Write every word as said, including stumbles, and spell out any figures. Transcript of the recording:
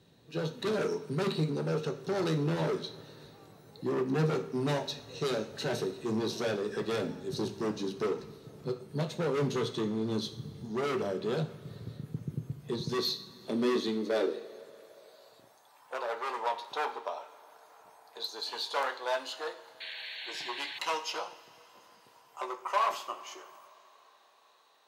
just go, making the most appalling noise. You will never not hear traffic in this valley again if this bridge is built. But much more interesting than this road idea is this amazing valley. What I really want to talk about is this historic landscape, this unique culture, and the craftsmanship